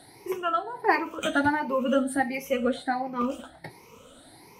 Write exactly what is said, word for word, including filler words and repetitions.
Ainda não compraram, eu tava na dúvida, eu não sabia se ia gostar ou não.